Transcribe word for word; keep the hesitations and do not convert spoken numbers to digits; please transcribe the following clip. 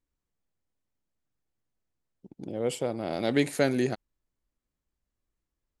يا باشا انا انا بيك فان ليها.